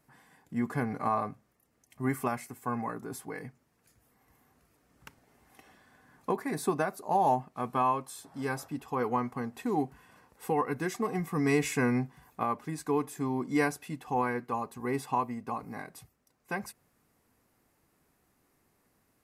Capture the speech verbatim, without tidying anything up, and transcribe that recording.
you can uh, reflash the firmware this way. Okay, so that's all about E S P Toy one point two. For additional information, uh, please go to E S P toy dot race hobby dot net. Thanks.